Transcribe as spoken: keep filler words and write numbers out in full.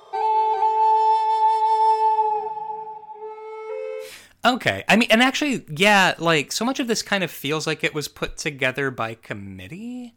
Okay. I mean, and actually, yeah, like, so much of this kind of feels like it was put together by committee.